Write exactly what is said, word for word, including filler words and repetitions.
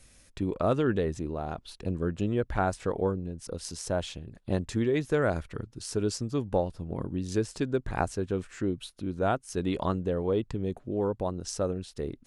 Two other days elapsed, and Virginia passed her ordinance of secession, and two days thereafter the citizens of Baltimore resisted the passage of troops through that city on their way to make war upon the southern states.